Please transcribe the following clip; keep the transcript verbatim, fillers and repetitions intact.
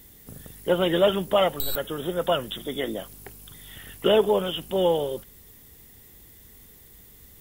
Και θα γελάζουν πάρα πολύ, θα κατηγορηθούν πάνω με τις αυτογέλια. Τώρα εγώ να σου πω